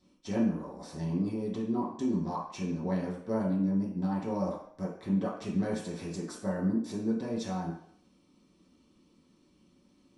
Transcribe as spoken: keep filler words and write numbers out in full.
general thing, he did not do much in the way of burning the midnight oil, but conducted most of his experiments in the daytime.